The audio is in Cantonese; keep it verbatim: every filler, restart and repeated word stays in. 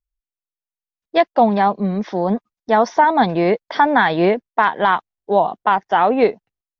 一共有五款，有三文魚、吞拿魚、白鱲和八爪魚